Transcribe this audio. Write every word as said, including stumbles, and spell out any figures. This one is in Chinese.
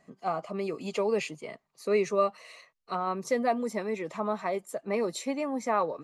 啊、呃，他们有一周的时间，所以说，嗯、现在目前为止他们还在没有确定下我们